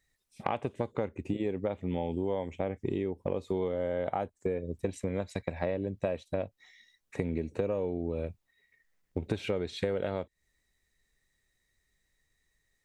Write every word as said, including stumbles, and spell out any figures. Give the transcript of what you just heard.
قعدت تفكر كتير بقى في الموضوع ومش عارف ايه وخلاص، وقعدت ترسم لنفسك الحياة اللي انت عشتها في انجلترا و... وبتشرب الشاي والقهوة.